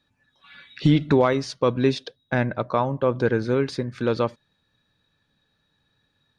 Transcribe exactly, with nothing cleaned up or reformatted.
He twice published an account of the results in philosophical journals.